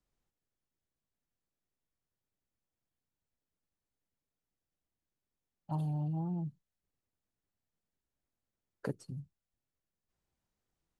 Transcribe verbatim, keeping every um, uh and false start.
어, 그치.